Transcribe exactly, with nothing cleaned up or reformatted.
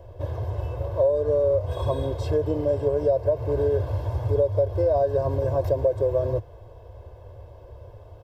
और हम छः दिन में जो है यात्रा पूरे पूरा करके आज हम यहाँ चंबा चौगान में